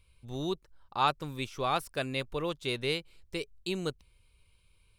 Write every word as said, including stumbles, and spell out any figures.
बूत आत्मविश्वास कन्नै भरोचे दे ते हिम्मत